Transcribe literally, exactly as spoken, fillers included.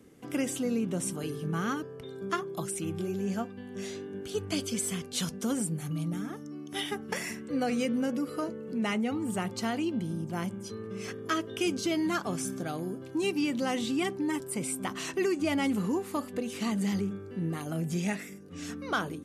Kreslili do svojich máp a osídlili ho. Pýtate sa, čo to znamená? No jednoducho na ňom začali bývať. A keďže na ostrov neviedla žiadna cesta, ľudia naň v húfoch prichádzali na lodiach. Mali